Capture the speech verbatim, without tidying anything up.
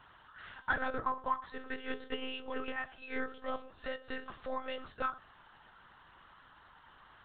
I got an unboxing video today. What do we have here? From Sensei Performance.